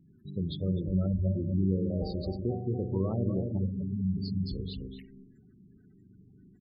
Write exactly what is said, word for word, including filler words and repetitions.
concerning nine hundred U A S is equipped with a variety of high-performance sensors.